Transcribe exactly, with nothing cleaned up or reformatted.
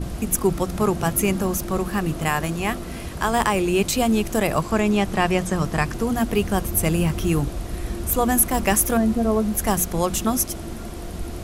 podporu pacientov s poruchami trávenia, ale aj liečia niektoré ochorenia tráviaceho traktu, napríklad celiakiu. Slovenská gastroenterologická spoločnosť